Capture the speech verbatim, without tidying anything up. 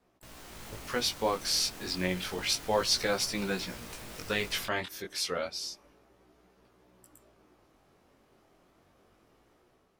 The press box is named for sportscasting legend, the late Frank Fixstras.